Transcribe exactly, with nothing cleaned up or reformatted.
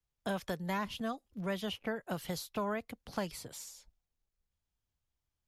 of the National Register of Historic Places.